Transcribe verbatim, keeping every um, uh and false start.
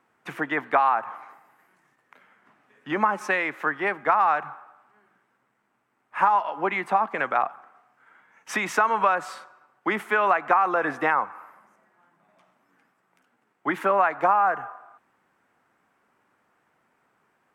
to forgive God. You might say, forgive God? How? What are you talking about? See, some of us, we feel like God let us down. We feel like God